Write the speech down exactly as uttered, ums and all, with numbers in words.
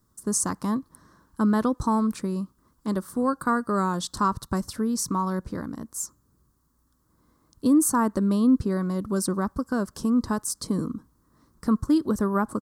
The second, a metal palm tree, and a four-car garage topped by three smaller pyramids. Inside the main pyramid was a replica of King Tut's tomb, complete with a replica